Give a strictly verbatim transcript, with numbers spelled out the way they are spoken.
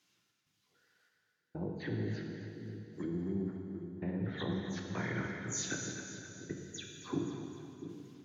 Alchemist removed Anne from the fire and said, "It's true."